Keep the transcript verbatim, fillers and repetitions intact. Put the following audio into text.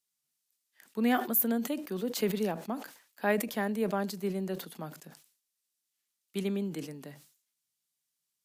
Bunu yapmasının tek yolu çeviri yapmak, kaydı kendi yabancı dilinde tutmaktı. Bilimin dilinde.